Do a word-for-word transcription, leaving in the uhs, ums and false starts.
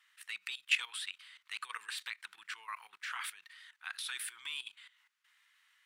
If they beat Chelsea, they got a respectable draw at Old Trafford. Uh, so for me,